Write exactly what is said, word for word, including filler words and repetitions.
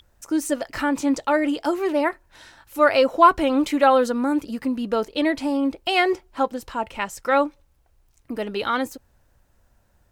exclusive content already over there. For a whopping two dollars a month, you can be both entertained and help this podcast grow. I'm going to be honest.